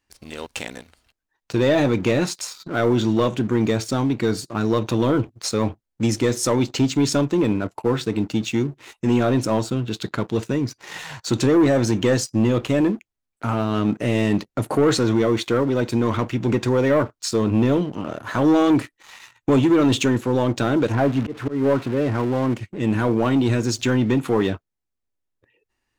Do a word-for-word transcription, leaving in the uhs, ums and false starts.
Neil Cannon. Today I have a guest. I always love to bring guests on because I love to learn. So these guests always teach me something, and of course they can teach you in the audience also just a couple of things. So today we have as a guest Neil Cannon. Um, and of course, as we always start, we like to know how people get to where they are. So Neil, uh, how long, well, you've been on this journey for a long time, but how did you get to where you are today? How long and how windy has this journey been for you?